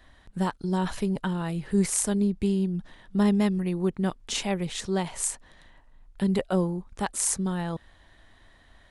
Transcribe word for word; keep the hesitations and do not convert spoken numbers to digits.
That laughing eye, whose sunny beam my memory would not cherish less, and oh, that smile,